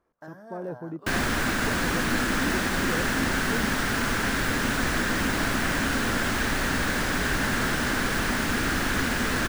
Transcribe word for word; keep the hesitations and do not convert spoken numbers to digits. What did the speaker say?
ಚಪ್ಪಾಳೆ ಹೊಡಿತಾ